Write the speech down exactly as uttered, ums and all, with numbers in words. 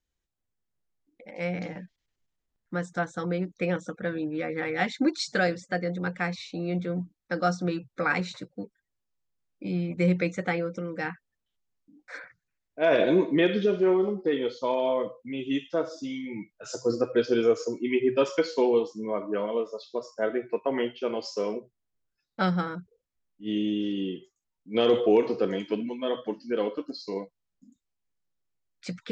É uma situação meio tensa para mim viajar. Eu acho muito estranho você estar dentro de uma caixinha, de um negócio meio plástico e de repente você tá em outro lugar. É, eu não- medo de avião eu não tenho, só me irrita, assim, essa coisa da pressurização e me irrita as pessoas no avião, elas acho que elas perdem totalmente a noção Aham. e no aeroporto também, todo mundo no aeroporto vira outra pessoa. Tipo,